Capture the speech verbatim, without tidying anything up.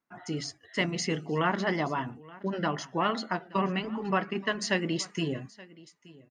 absis semicirculars a llevant, un dels quals actualment convertit en sagristia.